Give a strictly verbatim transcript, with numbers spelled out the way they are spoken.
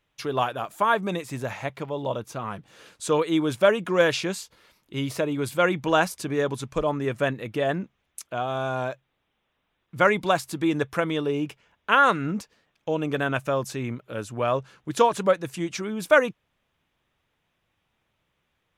like that. Five minutes is a heck of a lot of time. So he was very gracious. He said he was very blessed to be able to put on the event again. Uh, very blessed to be in the Premier League and owning an N F L team as well. We talked about the future. He was very